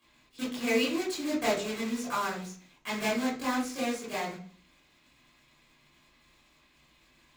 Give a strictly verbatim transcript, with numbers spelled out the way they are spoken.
He carried her to her bedroom in his arms, and then went downstairs again.